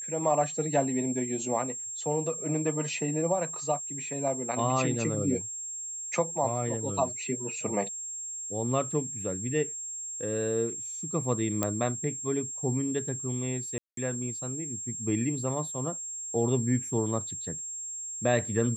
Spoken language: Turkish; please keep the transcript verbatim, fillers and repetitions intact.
küreme araçları geldi benim de gözüme. Hani sonunda önünde böyle şeyleri var ya, kızak gibi şeyler böyle hani biçe biçe Aynen öyle. gidiyor. Çok mantıklı Aynen o tarz öyle. bir şey bulup sürmek. Onlar çok güzel. Bir de e, şu kafadayım ben. Ben pek böyle komünde takılmayı sevilen bir insan değilim. Çünkü belli bir zaman sonra orada büyük sorunlar çıkacak. Belki de